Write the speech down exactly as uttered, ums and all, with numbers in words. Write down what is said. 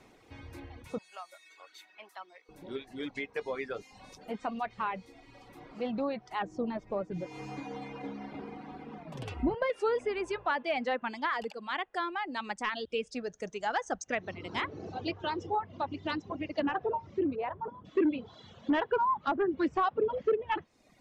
food blogger in Tamil. You will, you will beat the boys also. It's somewhat hard. We'll do it as soon as possible. Mumbai full series யும் பார்த்து enjoy பண்ணுங்க. அதுக்கு மறக்காம நம்ம channel tasty with கிருத்திகாவை subscribe பண்ணிடுங்க. Public transport public transport வீட்டுக்கு நடக்கணும், திரும்பி இறங்கணும், திரும்பி நடக்கணும், அப்புறம் போய் சாப்பிடணும், திரும்பி நடக்கணும்.